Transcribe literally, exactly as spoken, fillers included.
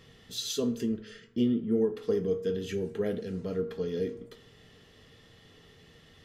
something in your playbook that is your bread and butter play.